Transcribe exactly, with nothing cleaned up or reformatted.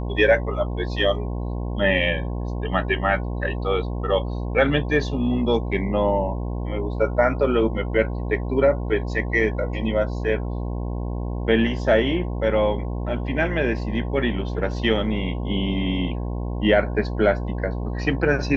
pudiera con la presión eh, este, matemática y todo eso, pero realmente es un mundo que no me gusta tanto. Luego me fui a arquitectura, pensé que también iba a ser feliz ahí, pero al final me decidí por ilustración y, y, y artes plásticas, porque siempre ha sido